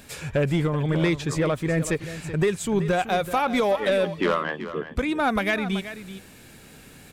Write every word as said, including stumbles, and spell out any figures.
eh, dicono come Lecce sia la Firenze del Sud. Eh, Fabio, eh, prima magari di